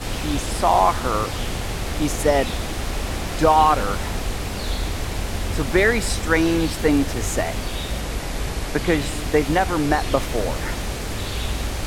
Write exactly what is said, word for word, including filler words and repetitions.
he saw her, he said, "Daughter." It's a very strange thing to say because they've never met before.